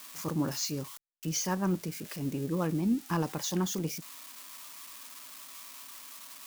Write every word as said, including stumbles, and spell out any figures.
formulació i s'ha de notificar individualment a la persona sol·licitant.